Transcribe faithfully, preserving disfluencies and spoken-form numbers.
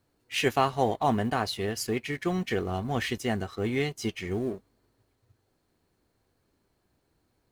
事发后，澳门大学随之终止了莫世健的合约及职务。